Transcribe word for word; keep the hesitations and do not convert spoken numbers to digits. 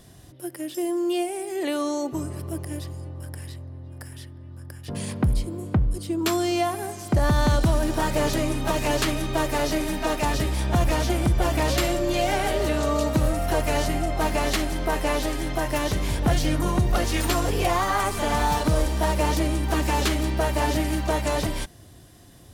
Покажи мне любовь, покажи, покажи, покажи, покажи. Почему, почему я с тобой? Покажи, покажи, покажи, покажи, покажи, покажи мне любовь. Покажи, покажи, покажи, покажи. Почему, почему я с тобой? Покажи, покажи, покажи, покажи.